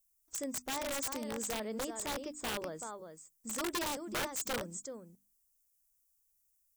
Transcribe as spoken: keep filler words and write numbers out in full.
Inspire us to use our innate psychic powers. Zodiac Birthstone.